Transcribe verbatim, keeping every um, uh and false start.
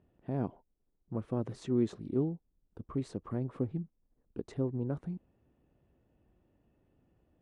How? My father seriously ill? The priests are praying for him, but tell me nothing?